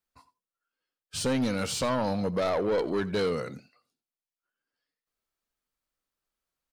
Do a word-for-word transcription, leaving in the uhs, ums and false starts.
singing a song about what we're doing.